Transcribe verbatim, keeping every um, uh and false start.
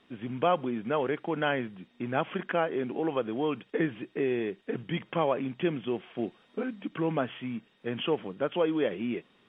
Zimbabwe is now recognized in Africa and all over the world as a, a big power in terms of uh, diplomacy and so forth. That's why we are here.